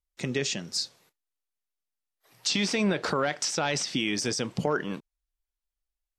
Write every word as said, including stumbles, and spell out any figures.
Conditions. Choosing the correct size fuse is important